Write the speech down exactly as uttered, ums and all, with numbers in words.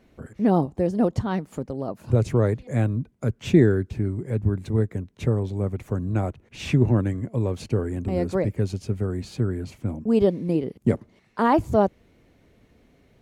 Right. No, there's no time for the love. That's right. And a cheer to Edward Zwick and Charles Levitt for not shoehorning a love story into I this agree. Because it's a very serious film. We didn't need it. Yep. I thought